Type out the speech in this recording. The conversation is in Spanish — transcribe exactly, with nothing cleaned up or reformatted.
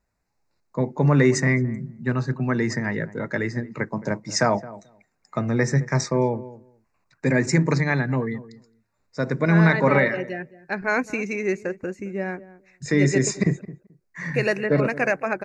¿Cómo, cómo le dicen? Yo no sé cómo le dicen allá, pero acá le dicen recontrapisado. Cuando le haces caso, pero al cien por ciento a la novia. O sea, te ponen una Ah, ya, ya, correa. ya. Ajá, sí, sí, exacto, sí, ya, Sí, ya, ya sí, te sí. entiendo. Que le, le pone Pero, una carrera para